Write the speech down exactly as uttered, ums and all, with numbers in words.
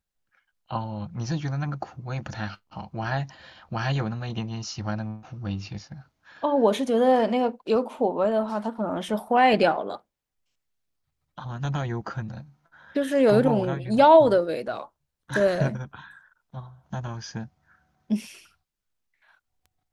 哦，你是觉得那个苦味不太好？我还我还有那么一点点喜欢那个苦味，其实。哦，我是觉得那个有苦味的话，它可能是坏掉了，啊，那倒有可能。就是有一不过我倒觉得，种药嗯，的味道。对，啊，那倒是。